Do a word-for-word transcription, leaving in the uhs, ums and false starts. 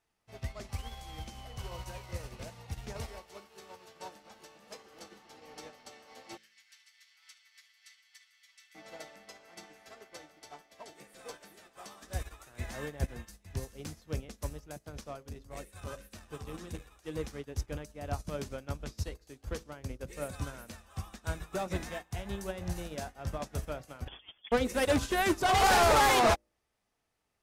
Owen Evans will in-swing it from this left-hand side with his right foot, to do with a delivery that's going to get up over number six, who's Chris Rangley, the first man, and doesn't get anywhere near above the first man. Greenslade shoots! Oh!